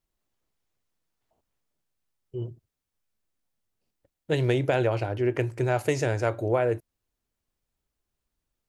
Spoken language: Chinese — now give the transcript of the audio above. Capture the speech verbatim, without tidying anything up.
嗯，那你们一般聊啥？就是跟跟他分享一下国外的。